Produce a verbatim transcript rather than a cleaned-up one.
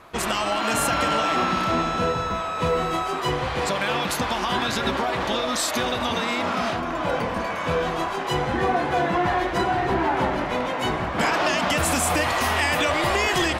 Now on this second leg. So now it's the Bahamas and the bright blue still in the lead. Batman gets the stick and immediately